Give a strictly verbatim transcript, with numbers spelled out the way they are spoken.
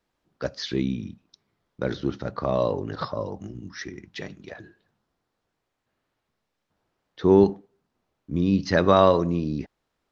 قطره‌ای بر زلفکان خاموش جنگل. تو می توانی